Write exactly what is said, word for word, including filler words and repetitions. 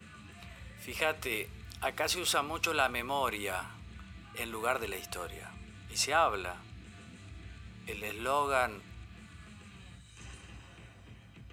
Fíjate, acá se usa mucho la memoria en lugar de la historia. Y se habla. El eslogan